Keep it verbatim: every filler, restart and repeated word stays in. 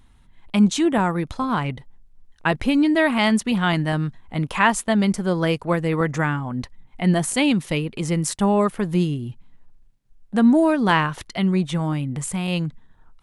And Judah replied, I pinioned their hands behind them and cast them into the lake where they were drowned, and the same fate is in store for thee. The Moor laughed and rejoined, saying,